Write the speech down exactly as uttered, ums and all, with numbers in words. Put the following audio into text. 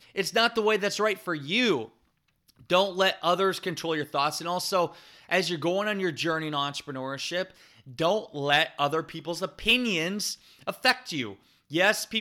It's not the way that's right for you. Don't let others control your thoughts. And also, as you're going on your journey in entrepreneurship, don't let other people's opinions affect you. Yes,